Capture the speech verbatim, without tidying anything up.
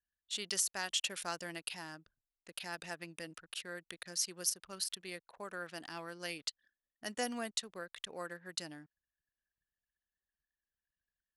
She dispatched her father in a cab, the cab having been procured because he was supposed to be a quarter of an hour late, and then went to work to order her dinner.